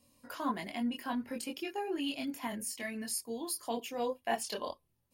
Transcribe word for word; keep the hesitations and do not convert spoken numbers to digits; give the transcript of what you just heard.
common and become particularly intense during the school's cultural festival.